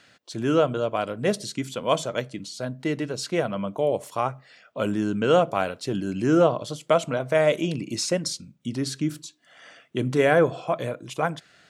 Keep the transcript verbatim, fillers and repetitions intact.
til ledere og medarbejdere. Næste skift, som også er rigtig interessant, det er det, der sker, når man går fra at lede medarbejdere til at lede ledere. Og så spørgsmålet er, hvad er egentlig essensen i det skift? Jamen det er jo langt